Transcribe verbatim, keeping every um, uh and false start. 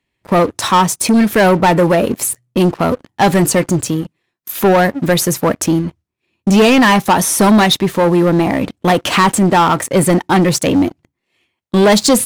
quote, tossed to and fro by the waves, end quote, of uncertainty. four verses fourteen. D A and I fought so much before we were married. Like cats and dogs is an understatement. Let's just